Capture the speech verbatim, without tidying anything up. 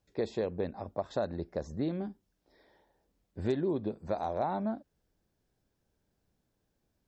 קשר בין ארפחשד לכסדים, ולוד וארם,